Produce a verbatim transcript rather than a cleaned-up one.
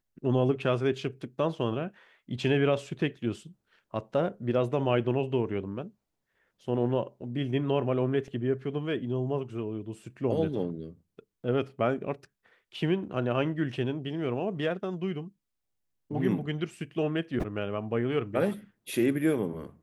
Onu alıp kasede çırptıktan sonra içine biraz süt ekliyorsun. Hatta biraz da maydanoz doğruyordum ben. Sonra onu bildiğin normal omlet gibi yapıyordum ve inanılmaz güzel oluyordu o sütlü omlet. Allah Allah. Evet, ben artık kimin, hani hangi ülkenin bilmiyorum ama bir yerden duydum. Bugün Hmm. bugündür sütlü omlet yiyorum, yani ben bayılıyorum. Bir Ben şeyi biliyorum ama.